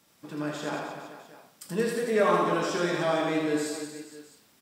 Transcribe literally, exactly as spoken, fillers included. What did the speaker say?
to my shop. In this video, I'm going to show you how I made this